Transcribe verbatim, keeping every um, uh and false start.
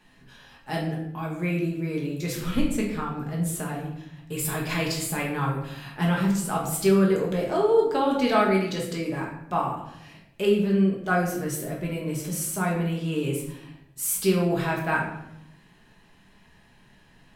And I really, really just wanted to come and say, it's okay to say no. And I have to, I'm still a little bit, oh God, did I really just do that? But even those of us that have been in this for so many years still have that